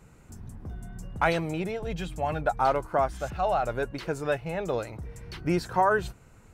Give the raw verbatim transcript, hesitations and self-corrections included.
I immediately just wanted to autocross the hell out of it because of the handling. These cars